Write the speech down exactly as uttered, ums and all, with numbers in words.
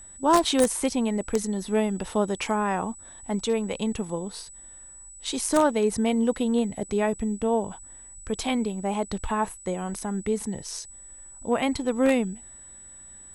While she was sitting in the prisoner's room before the trial, and during the intervals, she saw these men looking in at the open door, pretending they had to pass there on some business, or enter the room